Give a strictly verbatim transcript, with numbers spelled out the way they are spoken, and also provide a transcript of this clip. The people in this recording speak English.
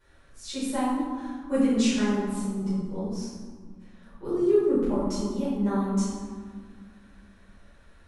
she said, with entrancing dimples. "Will you report to me at night?"